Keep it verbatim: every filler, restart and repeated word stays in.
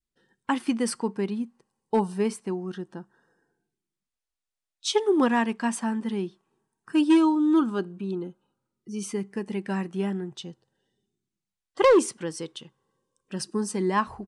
ar fi descoperit o veste urâtă. Ce număr are casa Andrei? Că eu nu-l văd bine, zise către gardian încet. Treisprezece, răspunse leahul